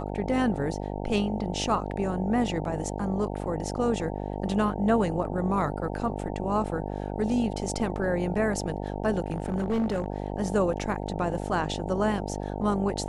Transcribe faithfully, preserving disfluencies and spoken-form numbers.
Doctor Danvers, pained and shocked beyond measure by this unlooked-for disclosure, and not knowing what remark or comfort to offer, relieved his temporary embarrassment by looking from the window, as though attracted by the flash of the lamps, among which